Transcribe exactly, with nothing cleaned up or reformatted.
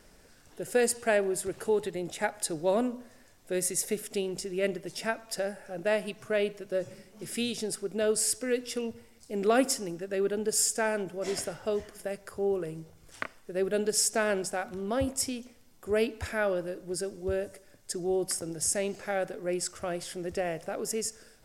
The first prayer was recorded in chapter one, verses fifteen to the end of the chapter, and there he prayed that the Ephesians would know spiritual enlightening, that they would understand what is the hope of their calling, that they would understand that mighty, great power that was at work towards them, the same power that raised Christ from the dead. That was his